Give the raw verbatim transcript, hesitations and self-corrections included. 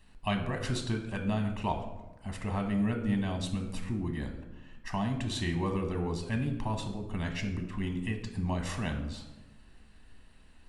I breakfasted at nine o'clock after having read the announcement through again, trying to see whether there was any possible connection between it and my friends.